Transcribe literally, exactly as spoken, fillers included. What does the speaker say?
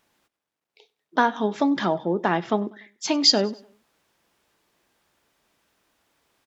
八號風球好大風，清水